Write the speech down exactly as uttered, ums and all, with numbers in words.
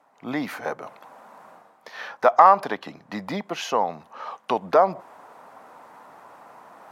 liefhebben. De aantrekking die die persoon tot dan